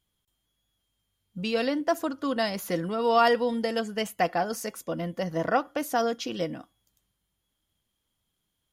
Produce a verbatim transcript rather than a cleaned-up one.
Violenta Fortuna es el nuevo álbum de los destacados exponentes de rock pesado chileno.